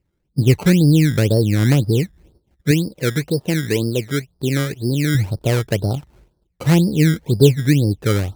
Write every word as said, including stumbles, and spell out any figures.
ᱡᱚᱠᱷᱚᱱ ᱤᱧᱤᱧ ᱵᱟᱰᱟᱭ ᱧᱟᱢᱟ ᱡᱮ ᱤᱧ ᱮᱰᱩᱠᱮᱥᱚᱱ ᱞᱳᱱ ᱞᱟᱹᱜᱤᱫ ᱛᱤᱱᱟᱹᱜ ᱨᱤᱱ ᱤᱧ ᱦᱟᱛᱟᱣ ᱟᱠᱟᱫᱟ, ᱠᱷᱟᱱ ᱤᱧ ᱩᱫᱟᱹᱥ ᱜᱤᱧ ᱟᱹᱭᱠᱟᱹᱣᱟ᱾